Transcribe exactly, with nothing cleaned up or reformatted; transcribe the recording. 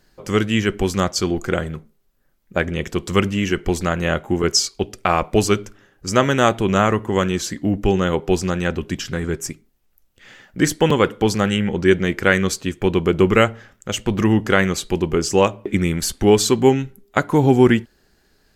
tvrdí, že pozná celú krajinu. Ak niekto tvrdí, že pozná nejakú vec od A po Z, znamená to nárokovanie si úplného poznania dotyčnej veci. Disponovať poznaním od jednej krajnosti v podobe dobra až po druhú krajnosť v podobe zla iným spôsobom, ako hovoriť